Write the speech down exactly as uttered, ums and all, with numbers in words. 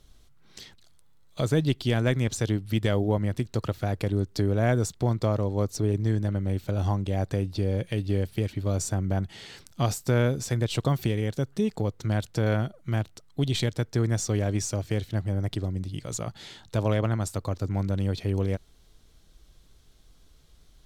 Az egyik ilyen legnépszerűbb videó, ami a TikTokra felkerült tőled, az pont arról volt szó, hogy egy nő nem emeli fel a hangját egy, egy férfival szemben. Azt uh, szerinted sokan félreértették ott, mert, uh, mert úgy is értető, hogy ne szóljál vissza a férfinak, mert neki van mindig igaza. Te valójában nem ezt akartad mondani, hogyha jól ér.